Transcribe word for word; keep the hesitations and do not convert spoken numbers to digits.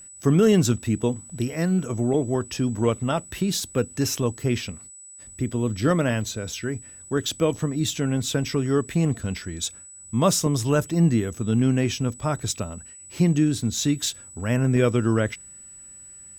For millions of people, the end of World War Two brought not peace but dislocation. People of German ancestry were expelled from Eastern and Central European countries. Muslims left India for the new nation of Pakistan. Hindus and Sikhs ran in the other direction.